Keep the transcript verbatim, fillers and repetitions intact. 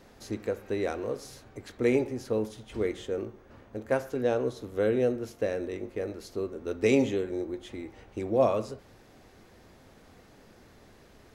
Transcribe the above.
See, Castellanos explained his whole situation, and Castellanos, very understanding, he understood the danger in which he, he was.